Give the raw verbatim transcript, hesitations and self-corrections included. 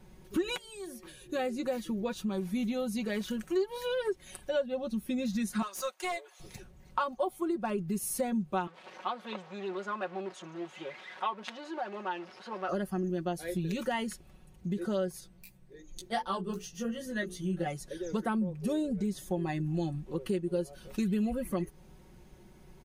Please, guys, you guys should watch my videos. You guys should please, please let us be able to finish this house, okay? Um, hopefully by December, I'll finish building because I want my mom to move here. I'll be introducing my mom and some of my other family members to you guys because yeah, I'll be introducing them to you guys. But I'm doing this for my mom, okay? Because we've been moving from